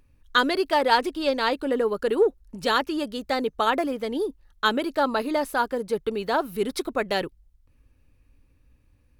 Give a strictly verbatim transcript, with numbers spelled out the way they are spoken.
America రాజకీయ నాయకులలో ఒకరు జాతీయ గీతాన్ని పాడలేదని అమెరికా మహిళా సాకర్ జట్టు మీద విరుచుకుపడ్డారు.